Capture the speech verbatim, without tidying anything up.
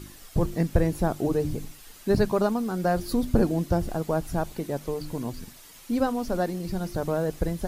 por, en Prensa U D G. Les recordamos mandar sus preguntas al WhatsApp que ya todos conocen. Y vamos a dar inicio a nuestra rueda de prensa.